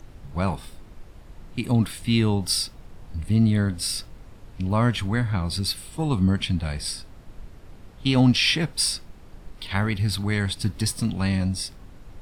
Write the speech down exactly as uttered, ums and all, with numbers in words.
wealth. He owned fields and vineyards and large warehouses full of merchandise. He owned ships, carried his wares to distant lands,